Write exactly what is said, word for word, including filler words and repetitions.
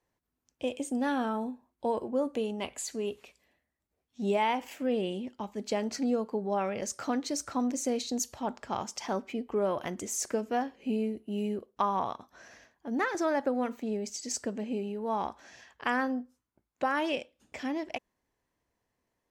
It is now, or it will be next week, year three of the Gentle Yoga Warriors Conscious Conversations podcast to help you grow and discover who you are. And that's all I ever want for you, is to discover who you are. And by kind of